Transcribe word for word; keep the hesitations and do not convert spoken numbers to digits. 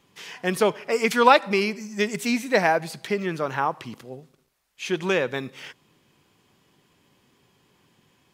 And so if you're like me, it's easy to have these opinions on how people should live. And